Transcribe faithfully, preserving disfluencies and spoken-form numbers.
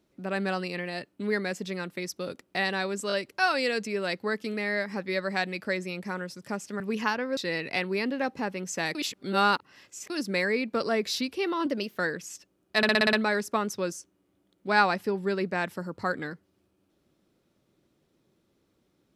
that I met on the internet, and we were messaging on Facebook, and I was like, oh, you know, do you like working there? Have you ever had any crazy encounters with customers? We had a relationship, and we ended up having sex. We sh- nah, she was married, but like she came on to me first, and, and, and my response was, wow, I feel really bad for her partner.